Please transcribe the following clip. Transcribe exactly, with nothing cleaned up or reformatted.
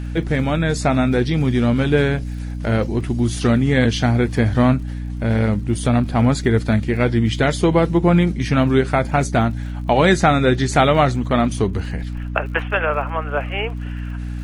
پیمان سنندجی مدیرعامل اتوبوسرانی شهر تهران دوستانم تماس گرفتن که قدری بیشتر صحبت بکنیم. ایشون هم روی خط هستن. آقای سنندجی سلام عرض میکنم، صبح بخیر. بسم الله الرحمن الرحیم.